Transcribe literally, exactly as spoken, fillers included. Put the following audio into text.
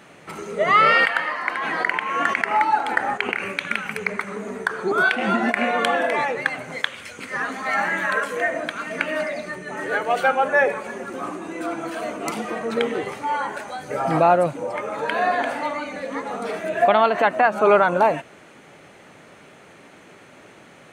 बारो कोड़ा वाला चार्टा solo run लाई